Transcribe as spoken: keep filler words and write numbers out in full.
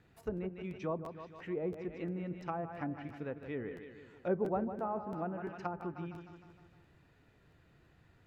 the net new jobs created in the entire country for that period. Over one thousand one hundred title deeds